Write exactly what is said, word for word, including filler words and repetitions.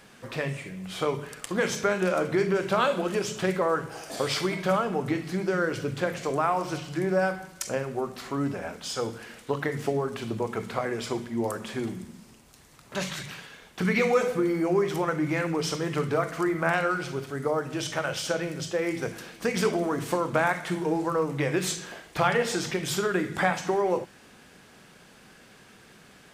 attention. So we're going to spend a good bit of time. We'll just take our, our sweet time. We'll get through there as the text allows us to do that and work through that. So looking forward to the book of Titus. Hope you are too. To begin with, we always want to begin with some introductory matters with regard to just kind of setting the stage, the things that we'll refer back to over and over again. It's, Titus is considered a pastoral